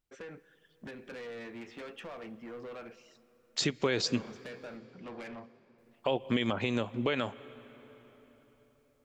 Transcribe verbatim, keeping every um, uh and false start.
de entre dieciocho a veintidós dólares. Sí, pues, Te respetan lo bueno. oh, me imagino. Bueno,